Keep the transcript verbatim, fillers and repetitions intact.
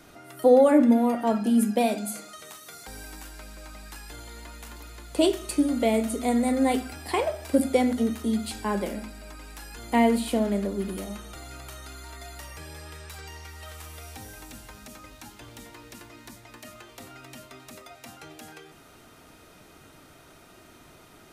four more of these beds. Take two beds and then like kind of put them in each other as shown in the video.